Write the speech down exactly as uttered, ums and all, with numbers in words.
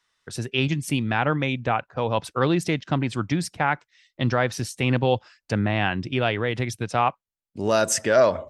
It says agency mattermade dot co helps early stage companies reduce C A C and drive sustainable demand. Eli, you ready to take us to the top? Let's go.